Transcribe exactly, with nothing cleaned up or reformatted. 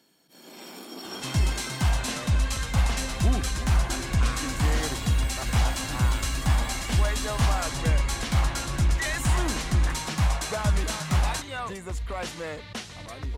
Jesus Christ, man.